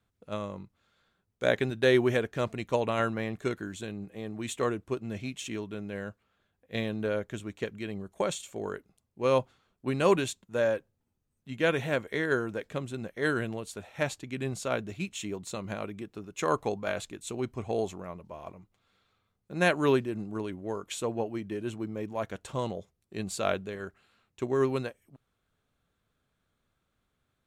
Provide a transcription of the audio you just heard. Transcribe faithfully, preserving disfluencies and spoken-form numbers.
Um, back in the day, we had a company called Iron Man Cookers, and, and we started putting the heat shield in there, and because uh, we kept getting requests for it. Well, we noticed that you got to have air that comes in the air inlets that has to get inside the heat shield somehow to get to the charcoal basket, so we put holes around the bottom. And that really didn't really work. So what we did is we made like a tunnel inside there to where when the